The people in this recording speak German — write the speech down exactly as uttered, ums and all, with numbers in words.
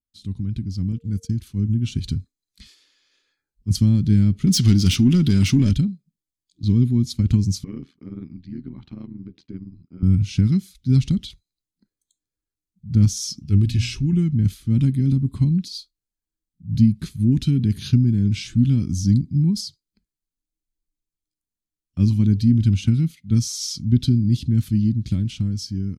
Dokumente gesammelt und erzählt folgende Geschichte. Und zwar der Principal dieser Schule, der Schulleiter, soll wohl zweitausendzwölf äh, einen Deal gemacht haben mit dem äh, Sheriff dieser Stadt, dass, damit die Schule mehr Fördergelder bekommt, die Quote der kriminellen Schüler sinken muss. Also war der Deal mit dem Sheriff, dass bitte nicht mehr für jeden kleinen Scheiß hier